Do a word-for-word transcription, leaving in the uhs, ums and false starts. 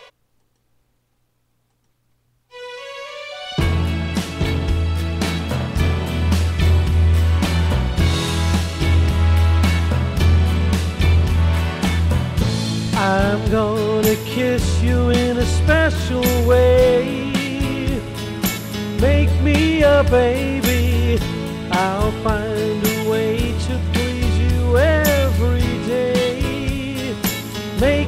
I'm gonna kiss you in a special way. Make me a baby. I'll find a way to please you every day. Make